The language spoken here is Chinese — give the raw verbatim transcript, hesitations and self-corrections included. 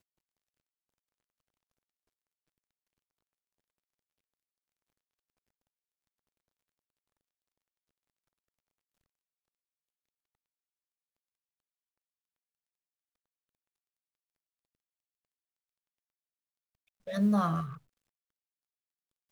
天呐，